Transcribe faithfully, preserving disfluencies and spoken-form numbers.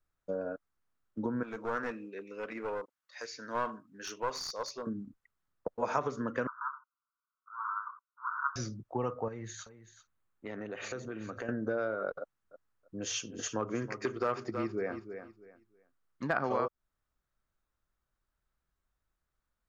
جم من الاجوان ال- الغريبه برضه، تحس ان هو مش باص اصلا، هو حافظ مكانه، حاسس بالكوره كويس. يعني الاحساس بالمكان ده مش مش مهاجمين كتير بتعرف تجيبه يعني. لا هو فهو